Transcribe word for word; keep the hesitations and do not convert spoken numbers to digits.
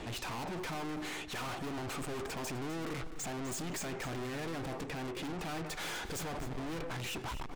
nicht haben kann. Ja, jemand verfolgt quasi nur seine Musik, seine Karriere und hatte keine Kindheit. Das war bei mir eigentlich überhaupt